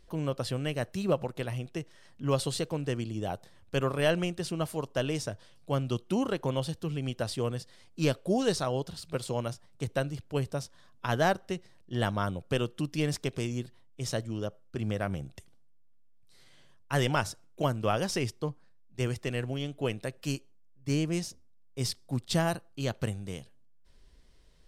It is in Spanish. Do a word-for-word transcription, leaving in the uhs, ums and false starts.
connotación negativa porque la gente lo asocia con debilidad, pero realmente es una fortaleza cuando tú reconoces tus limitaciones y acudes a otras personas que están dispuestas a darte la mano, pero tú tienes que pedir esa ayuda primeramente. Además, cuando hagas esto, debes tener muy en cuenta que debes escuchar y aprender.